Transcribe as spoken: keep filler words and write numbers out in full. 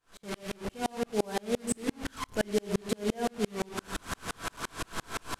kusherehekea kuwaenzi waliojitolea